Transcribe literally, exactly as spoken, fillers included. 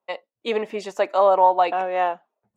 even if he's just like a little like oh yeah